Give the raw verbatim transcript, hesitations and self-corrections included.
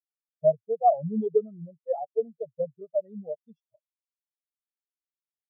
ସର୍ବଦା ଅନୁମୋଦନ ନିମନ୍ତେ ଆପଣଙ୍କ ବ୍ୟଗ୍ରତା ନେଇ ମୁଁ ଅତିଷ୍ଠ।